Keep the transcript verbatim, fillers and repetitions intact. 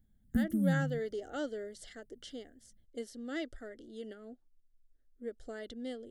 I'd rather the others had the chance. It's my party, you know," replied Millie.